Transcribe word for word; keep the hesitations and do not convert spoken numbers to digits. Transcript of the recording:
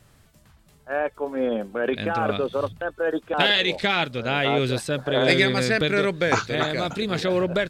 Eccomi, beh, Riccardo, sono sempre Riccardo. Eh, Riccardo, dai, io sono sempre... Eh, mi chiama sempre per... Roberto. Eh, ma prima c'avevo Roberto